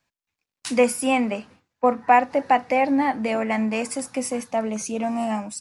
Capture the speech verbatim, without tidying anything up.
Desciende, por parte paterna, de holandeses que se establecieron en Australia.